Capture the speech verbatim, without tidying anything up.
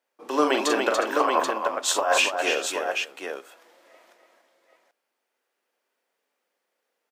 Bloomington dot slash give.